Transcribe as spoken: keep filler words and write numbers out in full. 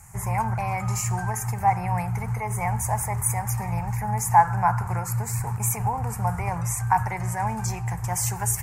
dezembro é de chuvas que variam entre trezentos a setecentos milímetros no estado do Mato Grosso do Sul. E segundo os modelos, a previsão indica que as chuvas